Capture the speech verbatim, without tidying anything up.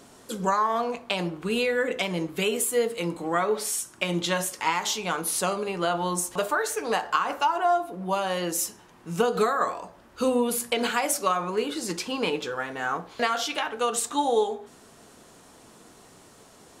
wrong and weird and invasive and gross and just ashy on so many levels. The first thing that I thought of was the girl who's in high school. I believe she's a teenager right now. Now she got to go to school